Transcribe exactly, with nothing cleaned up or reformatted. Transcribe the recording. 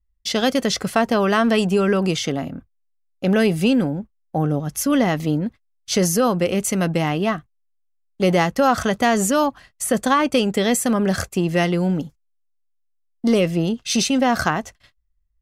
שרת את השקפת העולם והאידיאולוגיה שלהם. הם לא הבינו, או לא רצו להבין, שזו בעצם הבעיה. לדעתו ההחלטה הזו סתרה את האינטרס הממלכתי והלאומי. לוי, שישים ואחת,